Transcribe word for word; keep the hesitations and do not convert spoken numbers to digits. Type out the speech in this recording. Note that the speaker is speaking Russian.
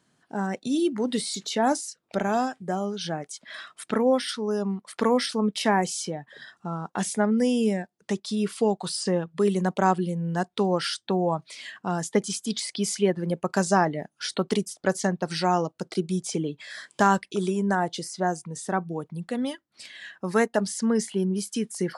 И буду сейчас продолжать. В прошлом, в прошлом часе основные такие фокусы были направлены на то, что э, статистические исследования показали, что тридцать процентов жалоб потребителей так или иначе связаны с работниками. В этом смысле инвестиции в